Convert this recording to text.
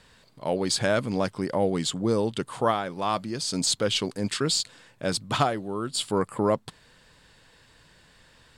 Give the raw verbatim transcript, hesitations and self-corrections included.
always have and likely always will decry lobbyists and special interests as bywords for a corrupt